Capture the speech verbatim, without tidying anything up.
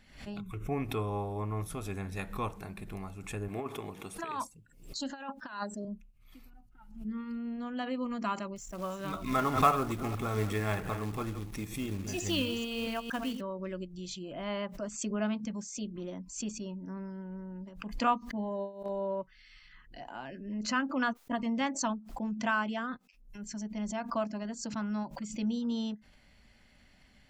A quel punto non so se te ne sei accorta anche tu, ma succede molto molto No, spesso. ci farò caso. Ci farò caso. Non, non l'avevo notata questa Ma, cosa. ma non parlo di Conclave in generale, parlo un po' di tutti i film Sì, che... sì, ho capito quello che dici, è p- sicuramente possibile. Sì, sì, non- purtroppo eh, c'è anche un'altra tendenza un- contraria, non so se te ne sei accorto, che adesso fanno queste mini